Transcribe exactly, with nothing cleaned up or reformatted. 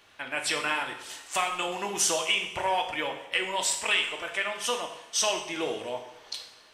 nazionali fanno un uso improprio e uno spreco, perché non sono soldi loro,